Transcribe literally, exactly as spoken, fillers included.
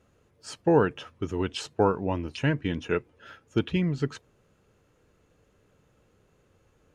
Sport, with which Sport won the championship, the team is expected